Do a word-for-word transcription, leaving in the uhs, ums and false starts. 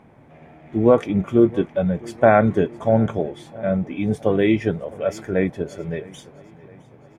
The work included an expanded concourse and the installation of escalators and lifts.